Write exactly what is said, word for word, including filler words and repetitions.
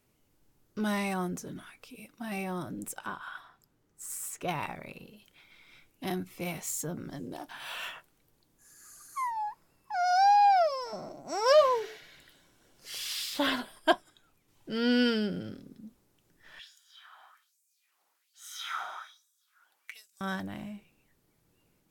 My yawns are not cute. My yawns are scary and fearsome and... Shut up. Mm. Good morning.